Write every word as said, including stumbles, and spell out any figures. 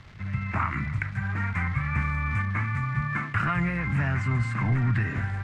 Range versus Rode.